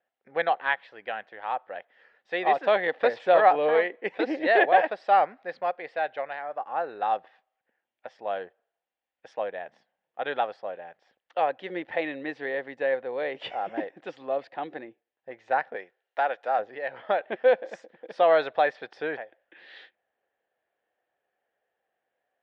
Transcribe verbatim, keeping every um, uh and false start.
we're not actually going through heartbreak. See, this oh, is talking for yourself, right, Louis. For, for, yeah, well, for some, this might be a sad genre. However, I love a slow, a slow dance. I do love a slow dance. Oh, give me pain and misery every day of the week. Ah, oh, mate, it just loves company. Exactly, that it does. Yeah, right. Sorrow's a place for two. Hey.